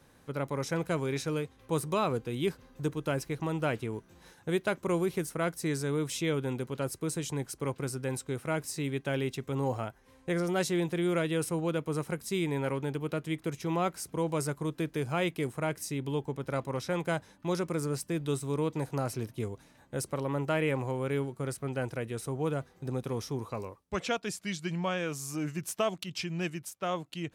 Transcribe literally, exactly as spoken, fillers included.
Петра Порошенка вирішили позбавити їх депутатських мандатів. Відтак про вихід з фракції заявив ще один депутат-списочник з пропрезидентської фракції Віталій Чепинога. Як зазначив в інтерв'ю Радіо Свобода позафракційний народний депутат Віктор Чумак, спроба закрутити гайки в фракції блоку Петра Порошенка може призвести до зворотних наслідків. З парламентарієм говорив кореспондент Радіо Свобода Дмитро Шурхало. Початись тиждень має з відставки чи не відставки